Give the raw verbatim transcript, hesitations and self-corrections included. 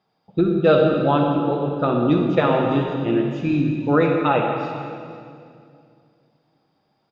Who doesn't want to overcome new challenges and achieve great heights?